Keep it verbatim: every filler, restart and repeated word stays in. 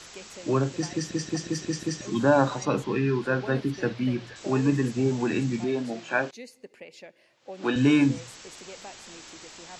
وركزت تست تست تست تست تست تست وده خصائصه ايه وده ازاي تكسب بيه والميدل جيم والاند جيم ومش عارف واللينز.